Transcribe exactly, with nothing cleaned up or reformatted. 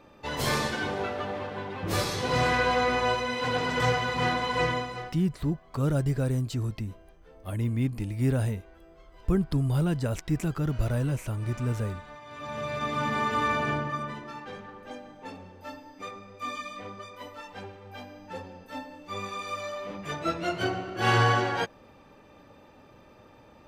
ती चूक कर अधिकाऱ्यांची होती आणि मी दिलगीर आहे, पण तुम्हाला जास्तीचा कर भरायला सांगितलं जाईल.